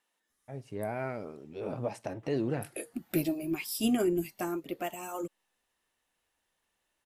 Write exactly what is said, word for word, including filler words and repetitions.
Ay, sí, era uh, bastante dura. Pero me imagino que no estaban preparados.